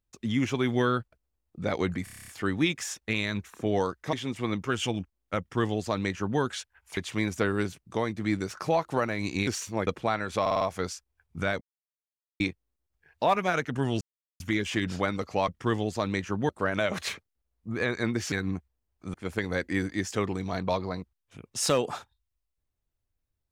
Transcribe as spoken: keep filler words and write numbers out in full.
usually were. That would be three weeks. And for completions with official approvals on major works, which means there is going to be this clock running in like the planner's office that automatic approvals be issued when the clock approvals on major work ran out. And, and this is the thing that is, is totally mind-boggling. So